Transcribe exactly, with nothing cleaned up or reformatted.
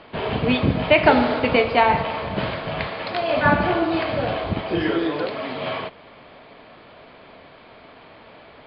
Oui, c'est comme c'était ça. Et va